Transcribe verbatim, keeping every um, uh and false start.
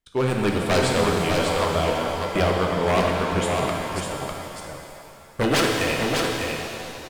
Go ahead and leave a five-star review about the algorithm rock or Crystal. But what a day, what a day.